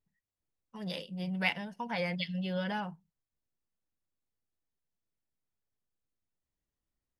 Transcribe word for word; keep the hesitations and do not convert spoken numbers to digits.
Không vậy thì bạn không phải là dặn dừa đâu.